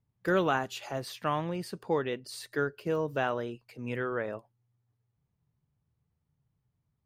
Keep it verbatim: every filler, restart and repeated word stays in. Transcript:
Gerlach has strongly supported Schuylkill Valley Commuter Rail.